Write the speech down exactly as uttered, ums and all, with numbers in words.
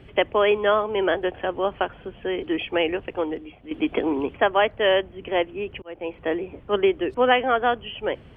C'était pas énormément de savoir faire sur ces deux chemins-là, fait qu'on a décidé de déterminer. Ça va être euh, du gravier qui va être installé pour les deux, pour la grandeur du chemin.